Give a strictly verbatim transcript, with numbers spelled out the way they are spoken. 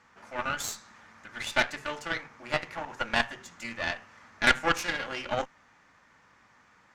corners, the perspective filtering, we had to come up with a method to do that. And unfortunately, all